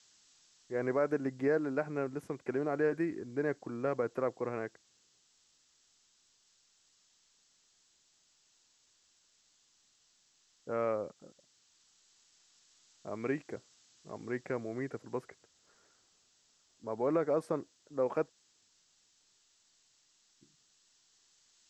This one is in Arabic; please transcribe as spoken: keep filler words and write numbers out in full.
يعني بعد الاجيال اللي احنا لسه متكلمين عليها دي، الدنيا كلها بقت تلعب كوره هناك. آه، امريكا. امريكا مميته في الباسكت. ما بقولك اصلا، لو خدت